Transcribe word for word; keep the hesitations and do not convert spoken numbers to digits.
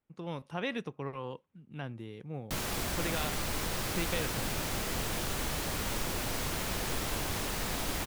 本当もう食べるところなんで、もう、それが正解だと思います。